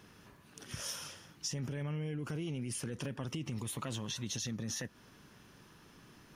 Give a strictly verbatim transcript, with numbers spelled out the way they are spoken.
Sempre Emanuele Lucarini, viste le tre partite, in questo caso si dice sempre in sette